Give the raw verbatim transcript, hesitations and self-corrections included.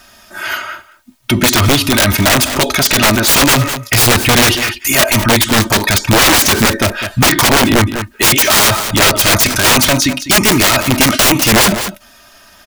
Du bist auch nicht in einem Finanzpodcast gelandet, sondern es ist natürlich der Employee Experience Podcast Mindset-Matter. Willkommen im H R-Jahr zwanzig dreiundzwanzig, in dem Jahr, in dem ein Thema